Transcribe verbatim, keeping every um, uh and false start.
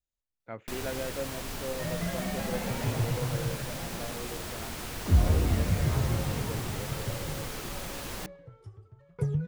काफ़ी लगा था मेरे तो बचपन के दोस्त ने बोलो भाई ऐसा नाम राहुल ऐसा नाम राहुल कैसे नाम है नहीं बोल के।